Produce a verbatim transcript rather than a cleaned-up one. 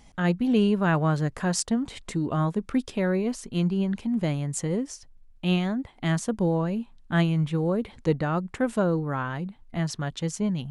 I believe I was accustomed to all the precarious Indian conveyances, and, as a boy, I enjoyed the dog travaux ride as much as any.